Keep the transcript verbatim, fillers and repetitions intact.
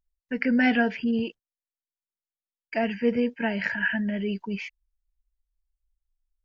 Fe gymerodd hi gerfydd ei braich a hanner ei gweithio.